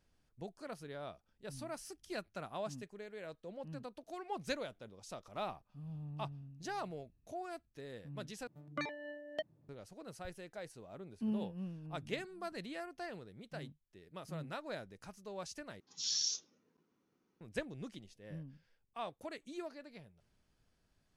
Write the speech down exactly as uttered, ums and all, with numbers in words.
僕からすりゃいやそりゃ好きやったら合わせてくれるやろって思ってたところもゼロやったりとかしたから、うん、あじゃあもうこうやって、うんまあ、実際だからそこでの再生回数はあるんですけど、うんうんうん、あ現場でリアルタイムで見たいって、うん、まあそれは名古屋で活動はしてない、うん、全部抜きにして、うん、あこれ言い訳できへんな